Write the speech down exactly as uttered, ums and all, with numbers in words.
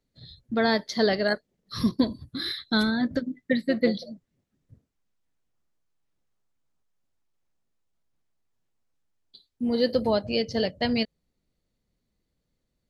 बड़ा अच्छा लग रहा था। हाँ तो फिर से दिल। मुझे तो बहुत ही अच्छा लगता है मेरा।